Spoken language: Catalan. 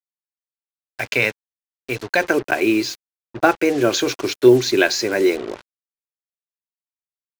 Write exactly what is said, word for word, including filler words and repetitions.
Aquest, educat al país, va aprendre els seus costums i la seva llengua.